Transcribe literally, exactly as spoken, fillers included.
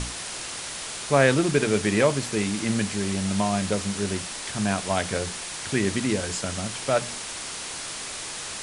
play a little bit of a video. Obviously imagery in the mind doesn't really come out like a clear video so much, but